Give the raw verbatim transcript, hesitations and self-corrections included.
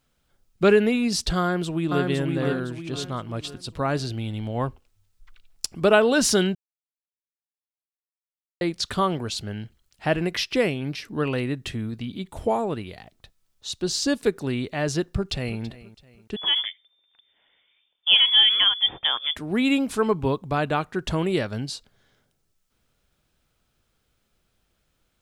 But in these times we live times in, we there's live, just not much that surprises me anymore. But I listened. States congressman had an exchange related to the Equality Act, specifically as it pertained to reading from a book by Doctor Tony Evans,